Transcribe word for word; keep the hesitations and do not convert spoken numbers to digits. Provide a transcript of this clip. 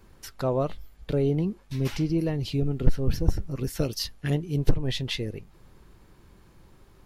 cover training, material and human resources, research, and information sharing.